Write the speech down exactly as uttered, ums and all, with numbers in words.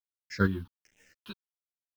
show you.